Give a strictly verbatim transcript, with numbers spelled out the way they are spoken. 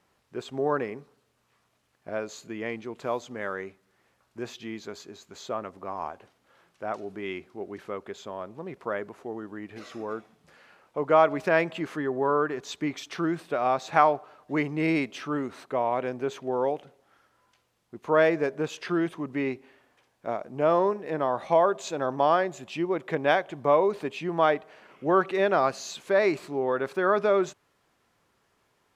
This morning, as the angel tells Mary, this Jesus is the Son of God. That will be what we focus on. Let me pray before we read His Word. Oh God, we thank You for Your Word. It speaks truth to us, how we need truth, God, in this world. We pray that this truth would be uh, known in our hearts and our minds, that You would connect both, that You might work in us faith, Lord. If there are those